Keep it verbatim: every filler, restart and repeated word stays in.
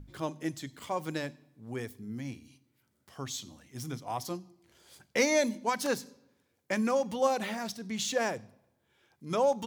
come into covenant with me personally. Isn't this awesome? And watch this. And no blood has to be shed. No